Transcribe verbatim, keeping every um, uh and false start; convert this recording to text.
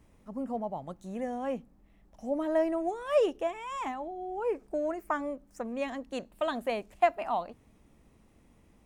เขาเพิ่งโทรมาบอกเมื่อกี้เลยโทรมาเลยนะเว้ยแกโอ้ยกูนี่ฟังสำเนียงอังกฤษฝรั่งเศสแทบไม่ออก